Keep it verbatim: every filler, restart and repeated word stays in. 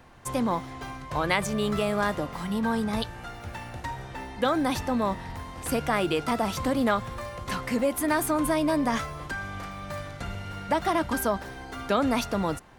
しても同じ人間はどこにもいない。どんな人も世界でただ一人の特別な存在なんだ。だからこそどんな人も